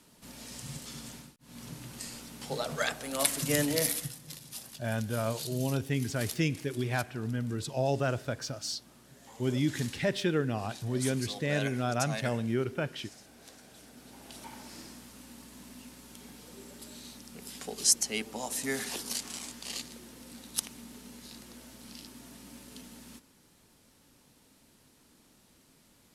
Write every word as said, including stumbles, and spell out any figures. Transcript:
Pull that wrapping off again here. And uh, one of the things I think that we have to remember is all that affects us. Whether you can catch it or not, and whether you understand it or not, I'm telling you, it affects you. Pull this tape off here.